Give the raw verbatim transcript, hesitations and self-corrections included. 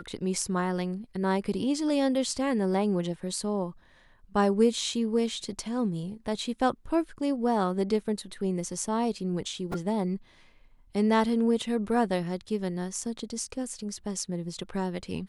looked at me smiling, and I could easily understand the language of her soul, by which she wished to tell me that she felt perfectly well the difference between the society in which she was then, and that in which her brother had given us such a disgusting specimen of his depravity.